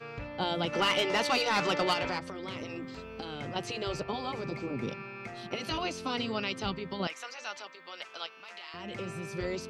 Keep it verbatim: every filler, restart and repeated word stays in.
uh, like Latin. That's why you have like a lot of Afro-Latin uh, Latinos all over the Caribbean. And it's always funny when I tell people, like, sometimes I'll tell people, like, my dad is this very